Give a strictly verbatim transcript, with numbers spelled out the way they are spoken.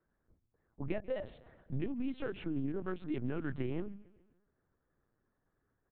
Well, get this. New research from the University of Notre Dame